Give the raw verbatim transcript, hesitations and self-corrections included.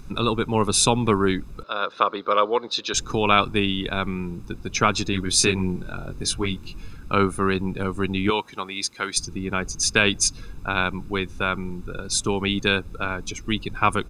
a little bit more of a somber route, uh, Fabi, but I wanted to just call out the um, the, the tragedy we've seen uh, this week over in over in New York and on the east coast of the United States, um, with um, the Storm Ida uh, just wreaking havoc